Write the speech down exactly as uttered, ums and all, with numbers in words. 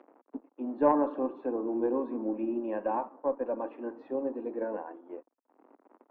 In zona sorsero numerosi mulini ad acqua per la macinazione delle granaglie.